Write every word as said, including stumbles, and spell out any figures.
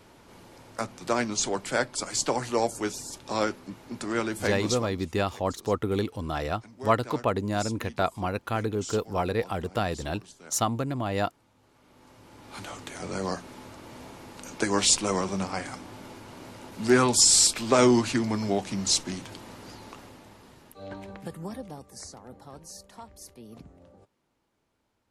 ജൈവ വൈവിധ്യ ഹോട്ട്സ്പോട്ടുകളിൽ ഒന്നായ വടക്കു പടിഞ്ഞാറൻ ഘട്ട മഴക്കാടുകൾക്ക് വളരെ അടുത്തായതിനാൽ സമ്പന്നമായ But what about the sauropods' top speed?